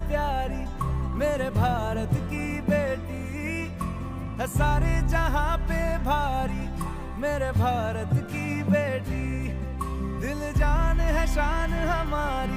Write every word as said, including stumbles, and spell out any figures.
प्यारी मेरे भारत की बेटी है, सारे जहां पे भारी मेरे भारत की बेटी। दिल जान है शान हमारी।